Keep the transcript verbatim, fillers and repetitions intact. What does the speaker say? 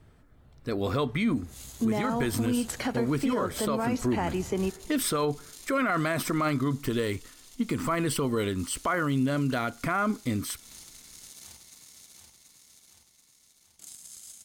that will help you with now, your business or with your self-improvement. If so, join our mastermind group today. You can find us over at inspiring them dot com. Ins-